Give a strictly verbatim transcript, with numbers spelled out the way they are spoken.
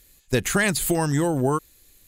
that transform your work.